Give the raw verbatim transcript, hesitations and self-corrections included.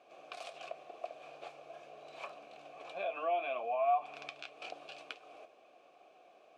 Hadn't run in a while.